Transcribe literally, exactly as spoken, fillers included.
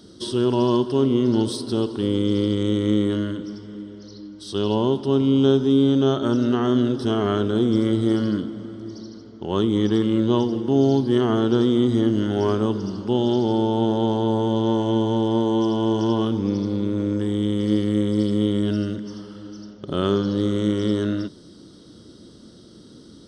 الصراط المستقيم صراط الذين أنعمت عليهم غير المغضوب عليهم ولا الضالين آمين.